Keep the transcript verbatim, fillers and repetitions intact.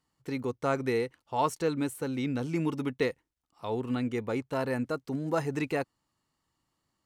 ರಾತ್ರಿ ಗೊತ್ತಾಗ್ದೇ ಹಾಸ್ಟೆಲ್ ಮೆಸ್ಸಲ್ಲಿ ನಲ್ಲಿ ಮುರ್ದ್ಬಿಟ್ಟೆ, ಅವ್ರ್ ನಂಗೆ ಬೈತಾರೆ ಅಂತ ತುಂಬಾ ಹೆದ್ರಿಕೆ ಆಗ್ತಿದೆ.